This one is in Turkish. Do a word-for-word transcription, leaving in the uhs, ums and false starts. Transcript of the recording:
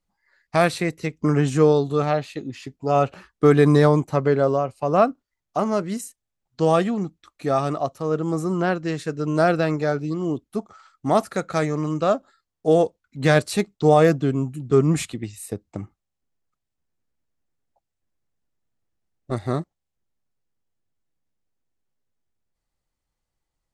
Her şey teknoloji oldu, her şey ışıklar, böyle neon tabelalar falan. Ama biz doğayı unuttuk ya. Hani atalarımızın nerede yaşadığını, nereden geldiğini unuttuk. Matka Kanyonu'nda o gerçek doğaya dön dönmüş gibi hissettim. Hı hı.